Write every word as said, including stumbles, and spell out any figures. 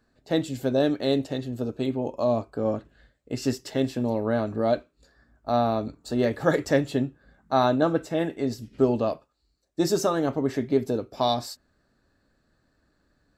Tension for them and tension for the people. Oh, God. It's just tension all around, right? Um, so, yeah, great tension. Uh, number ten is build-up. This is something I probably should give to the past